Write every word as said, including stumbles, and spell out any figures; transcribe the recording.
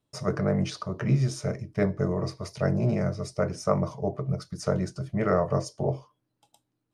экономического кризиса и темпы его распространения застали самых опытных специалистов мира врасплох.